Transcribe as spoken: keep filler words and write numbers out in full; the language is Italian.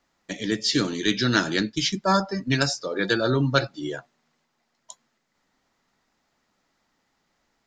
Elezioni regionali anticipate nella storia della Lombardia.